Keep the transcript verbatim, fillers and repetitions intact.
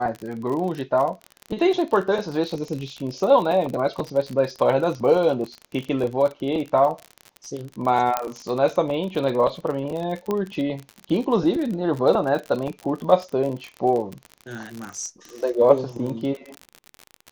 grunge e tal. E tem sua importância, às vezes, fazer essa distinção, né? Ainda mais quando você vai estudar a história das bandas, o que que levou a quê e tal. Sim. Mas, honestamente, o negócio pra mim é curtir. Que, inclusive, Nirvana, né? Também curto bastante. Pô, ah, é massa. Um negócio, uhum. assim, que...